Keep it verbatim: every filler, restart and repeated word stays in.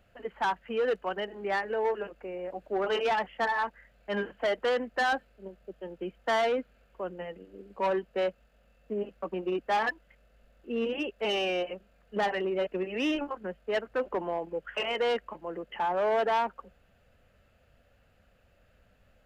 el desafío de poner en diálogo lo que ocurría allá en los setentas, en el setenta y seis, con el golpe cívico-militar, y eh, la realidad que vivimos, ¿no es cierto?, como mujeres, como luchadoras, como